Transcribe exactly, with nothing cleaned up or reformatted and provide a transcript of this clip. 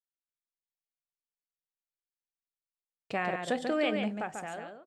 Claro, yo estuve el mes pasado